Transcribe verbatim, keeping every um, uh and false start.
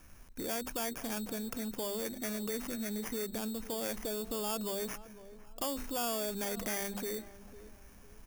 The large black phantom came forward, and embracing him as he had done before, said with a loud voice, "O flower of knight-errantry!"